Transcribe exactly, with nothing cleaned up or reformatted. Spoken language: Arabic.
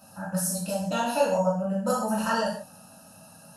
بس كانت فعلًا حلوة برضه اللي اتبقوا في الحلة.